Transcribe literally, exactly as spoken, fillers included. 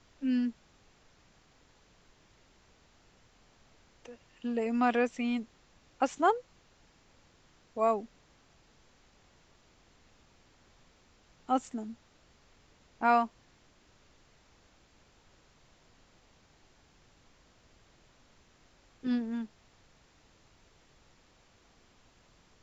مم. الإماراتيين أصلا. واو. أصلا. اه. مم.